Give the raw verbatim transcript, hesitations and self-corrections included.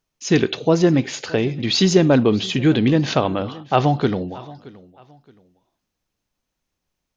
C'est le troisième extrait du sixième album studio de Mylène Farmer, Avant que l'ombre.